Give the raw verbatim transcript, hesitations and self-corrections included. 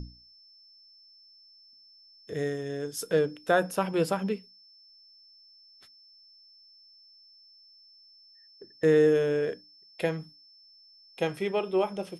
آه، س- آه، بتاعت صاحبي يا صاحبي. آه، كان كان في برضو واحدة في